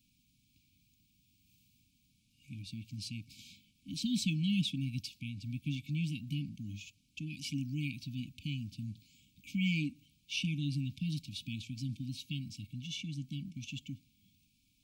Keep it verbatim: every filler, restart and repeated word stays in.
Here, so you can see. It's also nice with negative painting because you can use that damp brush to actually reactivate paint and create shadows in the positive space. For example, this fence, I can just use the damp brush just to